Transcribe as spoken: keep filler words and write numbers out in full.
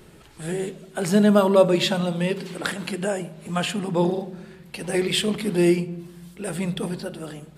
ועל זה נאמר לא הביישן למד, ולכן כדאי, אם משהו לא ברור, כדאי לשאול כדי להבין טוב את הדברים.